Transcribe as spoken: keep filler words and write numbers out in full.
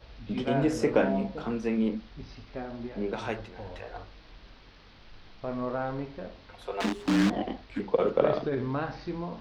現実世界に完全に身が入ってるみたいな。そんな結構あるから。